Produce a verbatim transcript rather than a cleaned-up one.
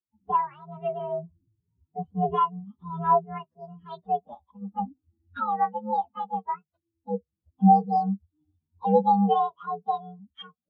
So I never really listened to them, and I want to hydrate it. And so I love it here. It's like a book. It's amazing. Everything that I've been asked